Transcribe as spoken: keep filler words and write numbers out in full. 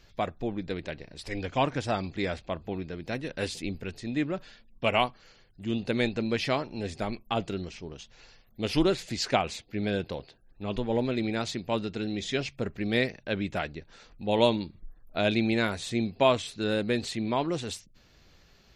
parc públic d'habitatge. Estem d'acord que s'ha d'ampliar el parc públic d'habitatge, és imprescindible, però, juntament amb això, necessitem altres mesures. Mesures fiscals, primer de tot. Nosaltres volem eliminar l'impost de transmissions per primer habitatge. Volem eliminar l'impost de béns immobles